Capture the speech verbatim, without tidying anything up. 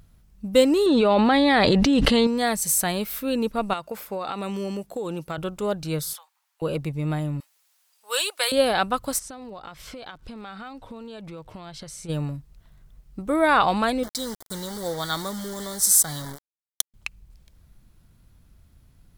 Benin yɛ ɔman a edii kan nya asesan free nipa baakofo amamuo mu kɔ nipa dodo de so wɔ ebibiman mu. Wei bɛyɛ abakɔsɛm wɔ afe apem ahankron ne aduɔkron ahyɛse mu. Bra a ɔman no di nkunim wɔ wɔn amamuo no nsesan mu.